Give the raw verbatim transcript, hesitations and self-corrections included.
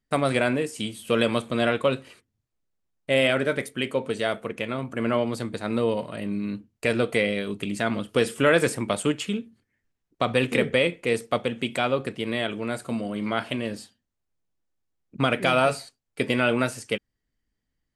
Más grandes, sí solemos poner alcohol. Eh, ahorita te explico, pues ya, ¿por qué no? Primero vamos empezando en qué es lo que utilizamos. Pues flores de cempasúchil, papel Mm, crepé, que es papel picado que tiene algunas como imágenes mm, marcadas, que tienen algunas esquelas.